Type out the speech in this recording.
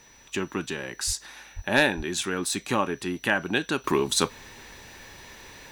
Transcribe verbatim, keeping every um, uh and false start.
projects, and Israel Security Cabinet approves of